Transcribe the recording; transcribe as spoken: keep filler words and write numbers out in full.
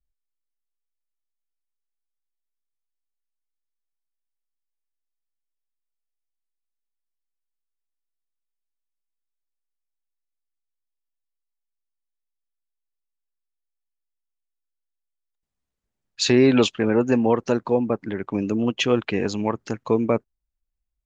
Sí, los primeros de Mortal Kombat, le recomiendo mucho el que es Mortal Kombat